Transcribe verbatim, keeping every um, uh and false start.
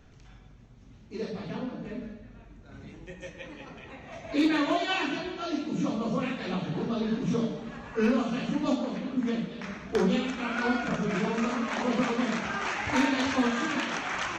Y despachamos el tema. Y me voy a la segunda discusión, no fuera que la segunda discusión, los resumos constituyentes hubieran tratado de profundizar una cosa y me consiguen